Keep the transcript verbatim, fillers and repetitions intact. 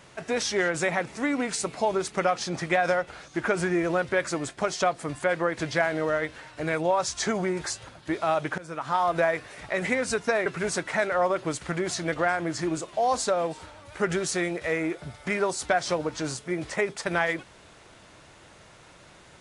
This year, as they had three weeks to pull this production together because of the Olympics. It was pushed up from February to January, and they lost two weeks uh, because of the holiday. And here's the thing. Producer Ken Ehrlich was producing the Grammys. He was also producing a Beatles special, which is being taped tonight.